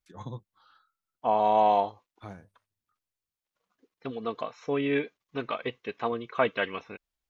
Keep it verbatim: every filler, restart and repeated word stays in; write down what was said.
すよ。ああ。はい。でもなんか、そういう、なんか絵ってたまに描いてありますね。